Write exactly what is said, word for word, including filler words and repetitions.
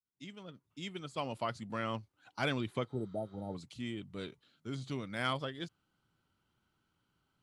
even even the song with Foxy Brown, I didn't really fuck with it back when I was a kid, but listen to it now, it's like it's